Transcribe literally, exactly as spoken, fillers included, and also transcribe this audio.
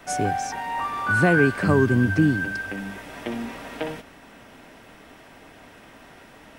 Yes, very cold indeed.